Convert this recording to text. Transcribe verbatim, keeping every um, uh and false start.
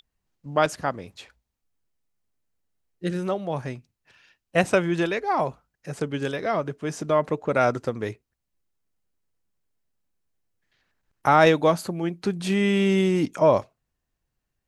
basicamente. Eles não morrem. Essa build é legal. Essa build é legal. Depois você dá uma procurada também. Ah, eu gosto muito de. Ó,